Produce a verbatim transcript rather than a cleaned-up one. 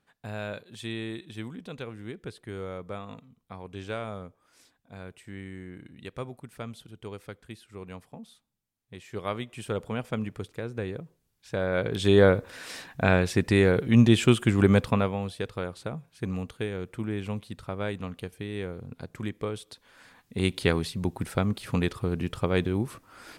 Euh, j'ai, j'ai voulu t'interviewer parce que, euh, ben, alors déjà, euh, tu, il n'y a pas beaucoup de femmes torréfactrices aujourd'hui en France. Et je suis ravi que tu sois la première femme du podcast d'ailleurs. Ça, j'ai, euh, euh, c'était euh, une des choses que je voulais mettre en avant aussi à travers ça, c'est de montrer euh, tous les gens qui travaillent dans le café, euh, à tous les postes, et qu'il y a aussi beaucoup de femmes qui font des tra- du travail de ouf.